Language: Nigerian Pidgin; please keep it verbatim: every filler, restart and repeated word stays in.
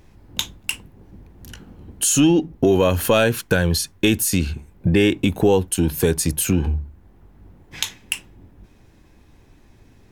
two over five times eighty dey equal to thirty-two.